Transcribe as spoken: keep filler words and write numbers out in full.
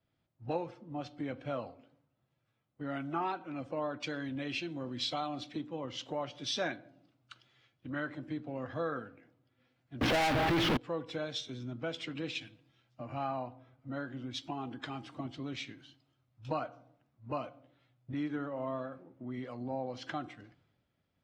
Both must be upheld. We are not an authoritarian nation where we silence people or squash dissent. The American people are heard. In fact, peaceful protest is in the best tradition of how Americans respond to consequential issues. But, but, neither are we a lawless country.